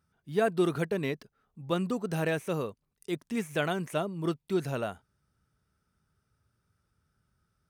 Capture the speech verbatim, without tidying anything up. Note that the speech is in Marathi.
या दुर्घटनेत बंदूकधाऱ्यासह एकतीस जणांचा मृत्यू झाला.